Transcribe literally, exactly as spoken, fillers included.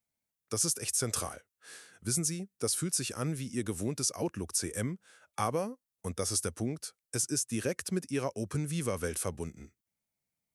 Das ist echt zentral. Wissen Sie, das fühlt sich an wie Ihr gewohntes Outlook-C M, aber, und das ist der Punkt, es ist direkt mit Ihrer OpenViva-Welt verbunden.